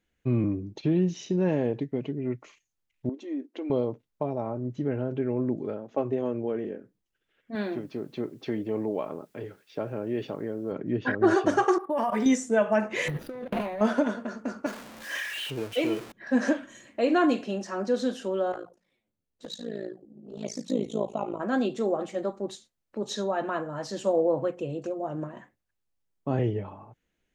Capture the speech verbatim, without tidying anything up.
嗯，其实现在这个这个厨厨具这么发达，你基本上这种卤的放电饭锅里就嗯，就就就已经卤完了。哎呦，想想越想越饿，越想越香。不好意思啊，把你说的好。是的，是的。诶，诶，那你平常就是除了，就是你也是自己做饭吗？那你就完全都不吃不吃外卖吗？还是说偶尔会点一点外卖啊？哎呀。